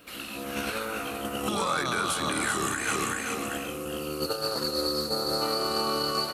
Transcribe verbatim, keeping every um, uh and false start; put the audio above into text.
Why doesn't he hurry, hurry, hurry?